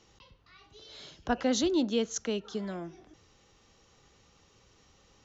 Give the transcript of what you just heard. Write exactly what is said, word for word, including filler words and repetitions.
покажи недетское кино